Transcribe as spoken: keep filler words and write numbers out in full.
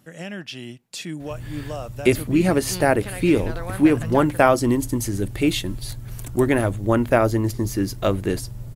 your energy to what you love. That's if we have a static mm, field, if we have one thousand instances of patience, we're going to have one thousand instances of this